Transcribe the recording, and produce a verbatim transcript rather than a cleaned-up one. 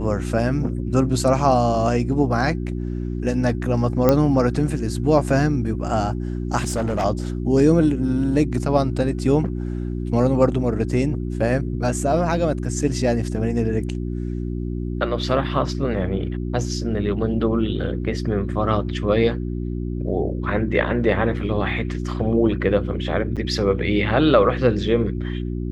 فاهم؟ دول بصراحة هيجيبوا معاك، لانك لما تمرنهم مرتين في الاسبوع فاهم بيبقى احسن للعضل. ويوم الليج طبعا تالت يوم تمرنه برضو مرتين فاهم، بس اهم حاجة ما تكسلش يعني في تمارين الرجل. انا بصراحة اصلا يعني حاسس ان اليومين دول جسمي مفرهد شوية، وعندي عندي عارف اللي هو حتة خمول كده، فمش عارف دي بسبب ايه. هل لو رحت الجيم